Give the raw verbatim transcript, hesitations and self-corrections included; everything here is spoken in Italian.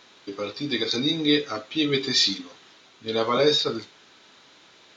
Le partite casalinghe a Pieve Tesino, nella palestra del